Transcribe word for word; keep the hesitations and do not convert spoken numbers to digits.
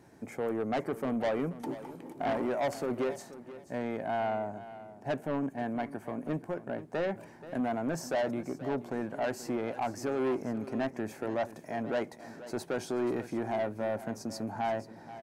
control your microphone volume. Uh, you also get a uh, headphone and microphone input right there. And then on this side, you get gold-plated R C A auxiliary in connectors for left and right. So especially if you have, uh, for instance, some high